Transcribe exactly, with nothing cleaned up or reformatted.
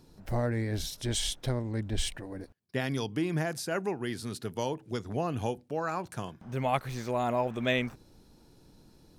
The party has just totally destroyed it. Daniel Beam had several reasons to vote, with one hoped-for outcome. Democracy's line, all of the main